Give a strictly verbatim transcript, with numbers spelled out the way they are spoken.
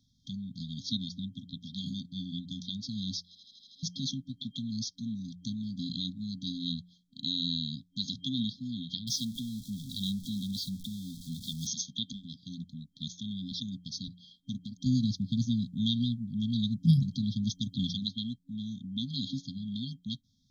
tan agresivos, ¿no? Porque pues ya en confianza es, es que es un poquito más como tema de ego, de eh, pues de todo hijo, ya me siento como valiente, ya me siento como que necesito trabajar, como que esto no va a pasar. Por parte de las mujeres, de, no, no, no lo digo por parte de los hombres, porque los hombres no, no, no lo dijiste, no, no, no